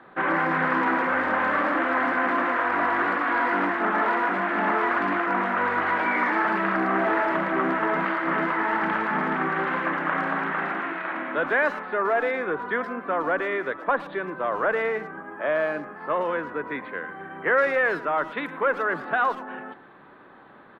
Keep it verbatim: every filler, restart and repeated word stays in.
The desks are ready, the students are ready, the questions are ready, and so is the teacher. Here he is, our chief quizzer himself,